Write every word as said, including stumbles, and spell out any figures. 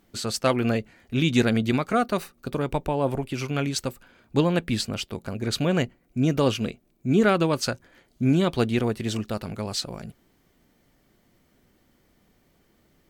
составленной лидерами демократов, которая попала в руки журналистов, было написано, что конгрессмены не должны ни радоваться, ни аплодировать результатам голосования.